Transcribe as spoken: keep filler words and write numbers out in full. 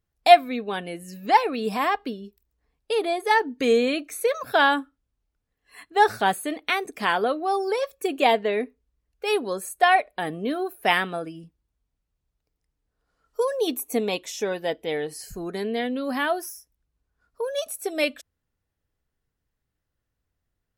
Everyone is very happy. It is a big simcha. The chassan and kala will live together. They will start a new family. Who needs to make sure that there is food in their new house? Who needs to make